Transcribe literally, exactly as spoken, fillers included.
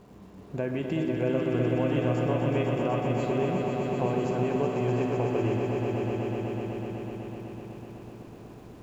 Diabetes develops when the body does not make enough insulin or is unable to use it properly.